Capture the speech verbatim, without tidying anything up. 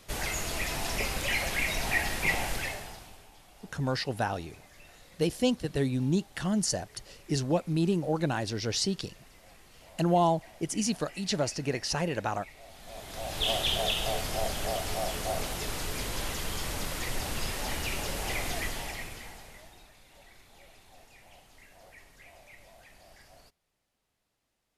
Commercial value. They think that their unique concept is what meeting organizers are seeking. And while it's easy for each of us to get excited about our